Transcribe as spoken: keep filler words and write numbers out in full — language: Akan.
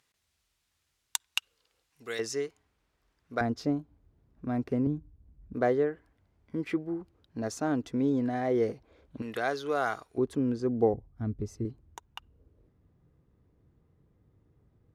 Brɛdze, bankye, mankani, bayɛr, ntwibu, na santo nyinaa yɛ nduadzewa a wotum dze bɔ ampesie.